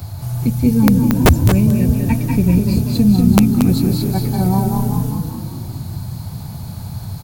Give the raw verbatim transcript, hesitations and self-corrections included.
It is only this way that activates genomic resource factor.